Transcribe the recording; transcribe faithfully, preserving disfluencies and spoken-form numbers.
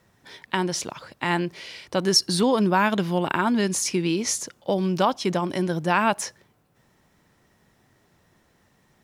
aan de slag. En dat is zo'n waardevolle aanwinst geweest, omdat je dan inderdaad